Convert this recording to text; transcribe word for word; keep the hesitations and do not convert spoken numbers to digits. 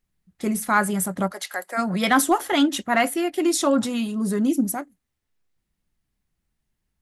que eles fazem essa troca de cartão, e é na sua frente, parece aquele show de ilusionismo, sabe?